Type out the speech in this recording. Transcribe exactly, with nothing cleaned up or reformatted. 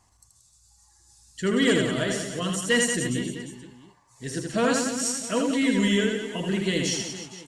To realize one's destiny is a person's only real obligation.